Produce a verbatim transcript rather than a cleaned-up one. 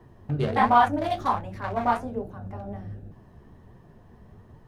แต่บอสไม่ได้ขอนี่ค่ะว่าบอสจะดูความก้าวหน้า